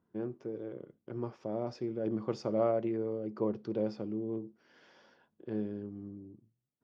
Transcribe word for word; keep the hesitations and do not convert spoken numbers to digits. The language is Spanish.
Gente, es más fácil, hay mejor salario, hay cobertura de salud. em,